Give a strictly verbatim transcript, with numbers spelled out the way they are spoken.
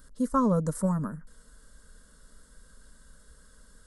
He followed the former.